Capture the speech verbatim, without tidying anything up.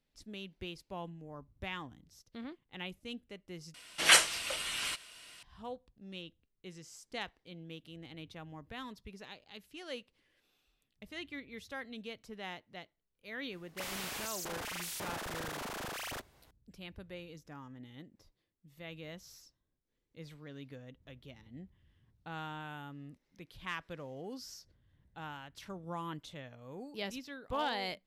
it's made baseball more balanced. Mm-hmm. And I think that this help make is a step in making the N H L more balanced, because I, I feel like I feel like you're you're starting to get to that, that area with the N H L where you've got your Tampa Bay is dominant, Vegas is really good again, um, the Capitals, uh, Toronto. Yes, these are but all